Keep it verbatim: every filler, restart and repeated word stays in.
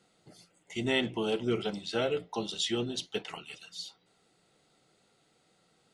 Tiene el poder de organizar concesiones petroleras.